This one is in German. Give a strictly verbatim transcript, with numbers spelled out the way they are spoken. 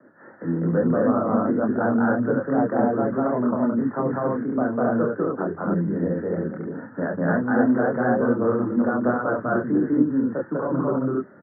Wenn man insgesamt einen Geist kommen, die tausend die man bei der Zukunft herstellt. Ja, ein Geist soll insgesamt das, was man viel finden, dazu kommen